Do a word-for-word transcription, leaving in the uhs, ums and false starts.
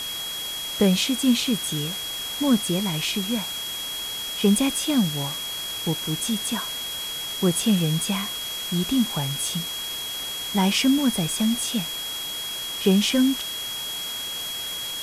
本是尽是劫，末劫来是愿。人家欠我，我不计较；我欠人家，一定还清。来生莫再相欠。人生